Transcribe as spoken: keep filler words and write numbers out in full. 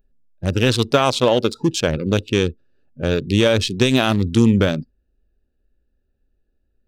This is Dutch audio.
Het resultaat zal altijd goed zijn, omdat je uh, de juiste dingen aan het doen bent.